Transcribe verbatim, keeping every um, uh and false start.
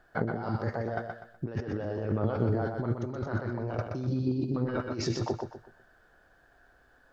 nggak sampai kayak belajar-belajar banget, nggak, cuman sampai mengerti mengerti secukupnya